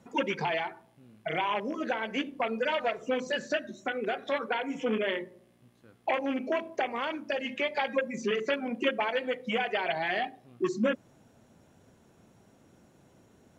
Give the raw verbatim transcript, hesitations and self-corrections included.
को दिखाया। राहुल गांधी पंद्रह वर्षों से सिर्फ संघर्ष और गाली सुन रहे हैं और उनको तमाम तरीके का जो विश्लेषण उनके बारे में किया जा रहा है उसमें